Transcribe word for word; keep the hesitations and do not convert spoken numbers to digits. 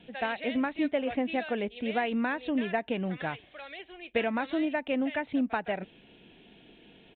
Es más inteligencia colectiva y más unidad que nunca, pero más unidad que nunca sin paternalismo.